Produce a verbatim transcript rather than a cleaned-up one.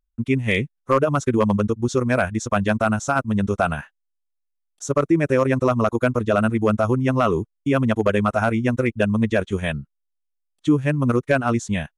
Qin He, roda emas kedua membentuk busur merah di sepanjang tanah saat menyentuh tanah. Seperti meteor yang telah melakukan perjalanan ribuan tahun yang lalu, ia menyapu badai matahari yang terik dan mengejar Chu Hen. Chu Hen mengerutkan alisnya.